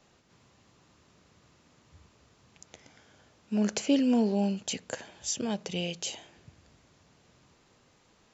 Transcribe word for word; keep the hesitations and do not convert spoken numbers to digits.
мультфильмы лунтик смотреть